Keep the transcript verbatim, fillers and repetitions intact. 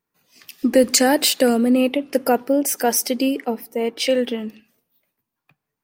The judge terminated the couple's custody of their children.